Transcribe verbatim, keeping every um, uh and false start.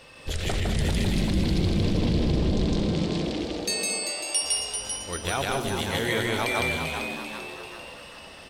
We're down in the area of